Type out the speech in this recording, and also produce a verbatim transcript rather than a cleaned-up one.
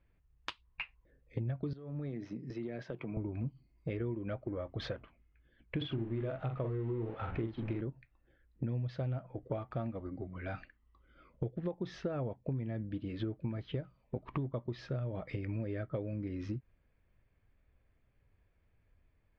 Ennaku z'omwezi ziri asatu mu lumu era olunaku lwakusatu. Tusuubira akaweeweewo ak'ekigero n'omusana okwaka nga bwe gugola. Okuva ku ssaawa kkumi na bbiri ez'okumakya okutuuka ku ssaawa emu ey'akawungeezi